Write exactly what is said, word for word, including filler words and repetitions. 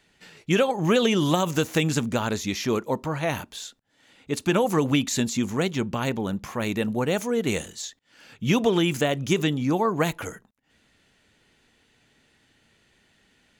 You don't really love the things of God as you should, or perhaps it's been over a week since you've read your Bible and prayed, and whatever it is, you believe that given your record,